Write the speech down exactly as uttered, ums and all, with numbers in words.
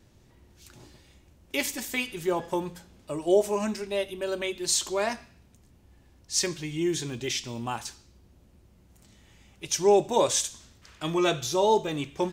If the feet of your pump are over one hundred eighty millimeters square, simply use an additional mat. It's robust and will absorb any pump